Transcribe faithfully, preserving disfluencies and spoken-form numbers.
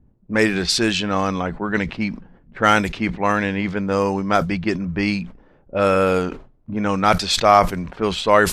made a decision on, like, we're going to keep trying to keep learning, even though we might be getting beat, uh, you know, not to stop and feel sorry for